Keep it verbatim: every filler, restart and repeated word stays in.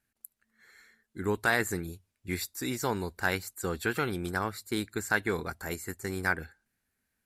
うろたえずに輸出依存の体質を徐々に見直していく作業が大切になる。